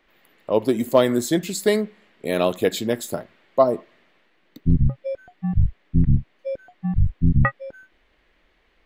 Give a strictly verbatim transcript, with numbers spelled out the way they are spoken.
I hope that you find this interesting, and I'll catch you next time. Bye.